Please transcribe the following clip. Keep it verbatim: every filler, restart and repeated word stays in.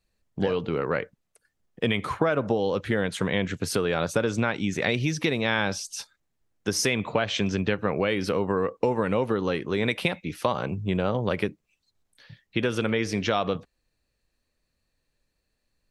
loyal yeah. to it, right? An incredible appearance from Andrew Vassiliadis. That is not easy. I, he's getting asked the same questions in different ways over over and over lately, and it can't be fun, you know. Like it, he does an amazing job of